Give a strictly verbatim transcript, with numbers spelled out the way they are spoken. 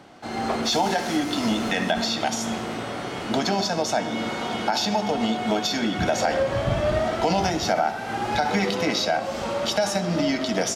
小尺行きに連絡します。ご乗車の際、足元にご注意ください。この電車は各駅停車北千里行きです。